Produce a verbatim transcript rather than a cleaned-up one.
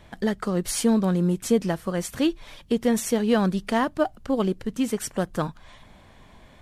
La corruption dans les métiers de la foresterie est un sérieux handicap pour les petits exploitants.